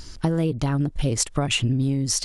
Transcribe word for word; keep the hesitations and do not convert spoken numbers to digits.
I laid down the paste brush and mused.